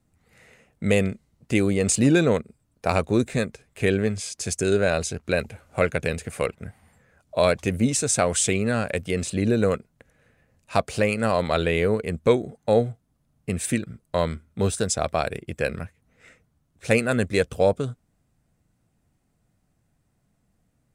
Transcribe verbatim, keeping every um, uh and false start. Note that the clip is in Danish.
Men det er jo Jens Lillelund, der har godkendt Kelvins tilstedeværelse blandt holgerdanske folkene. Og det viser sig jo senere, at Jens Lillelund har planer om at lave en bog og en film om modstandsarbejde i Danmark. Planerne bliver droppet.